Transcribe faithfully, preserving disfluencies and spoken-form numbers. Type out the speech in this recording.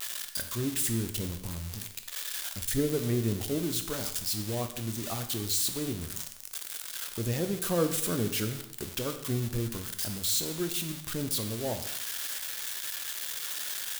A great fear came upon Dick, a fear that made him hold his breath as he walked into the Oculus waiting room. With the heavy carved furniture, the dark green paper, and the sober-hued prints on the wall,